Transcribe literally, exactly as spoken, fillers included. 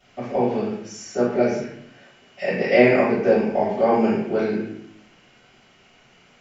of over surplus at the end of the term of government will